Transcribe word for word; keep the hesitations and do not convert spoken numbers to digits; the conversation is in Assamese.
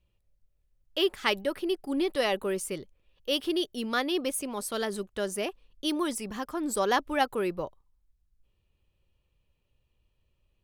এই খাদ্যখিনি কোনে তৈয়াৰ কৰিছিল? এইখিনি ইমানেই বেছি মচলাযুক্ত যে ই মোৰ জিভাখন জ্বলা পোৰা কৰিব।